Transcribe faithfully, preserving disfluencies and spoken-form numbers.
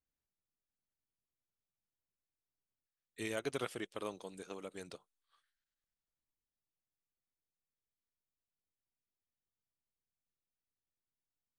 Eh, ¿a qué te referís, perdón, con desdoblamiento?